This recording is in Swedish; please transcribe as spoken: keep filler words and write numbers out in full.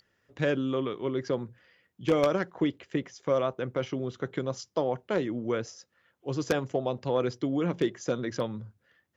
appell och, och liksom göra quick fix för att en person ska kunna starta i O S. Och så sen får man ta det stora fixen liksom